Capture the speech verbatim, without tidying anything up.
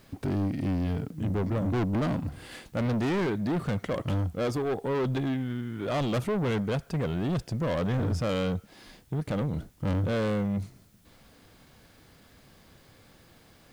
i, i, i bubblan. bubblan. Nej, men det är ju det är självklart. Ja. Alltså, och, och det är, alla frågor är berättigade. Det är jättebra. Det är, mm. så här, det är väl kanon. Mm. Um,